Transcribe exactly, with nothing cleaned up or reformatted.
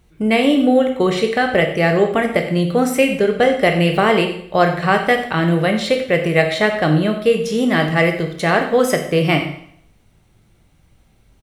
नई मूल कोशिका प्रत्यारोपण तकनीकों से दुर्बल करने वाले और घातक आनुवंशिक प्रतिरक्षा कमियों के जीन आधारित उपचार हो सकते हैं।